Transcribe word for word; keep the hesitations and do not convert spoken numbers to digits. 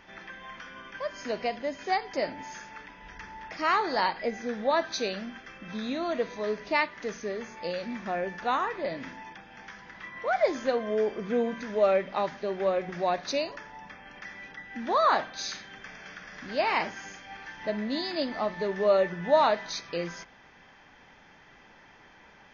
Let's look at this sentence. Carla is watching beautiful cactuses in her garden. What is the root word of the word watching? Watch. Yes, the meaning of the word watch is